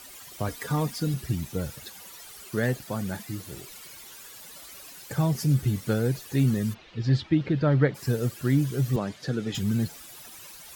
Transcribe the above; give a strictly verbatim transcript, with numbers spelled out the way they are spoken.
by Carlton P. Bird. Read by Matthew Hall. Carlton P. Bird, D Min, is a speaker director of Breathe of Life Television Ministry.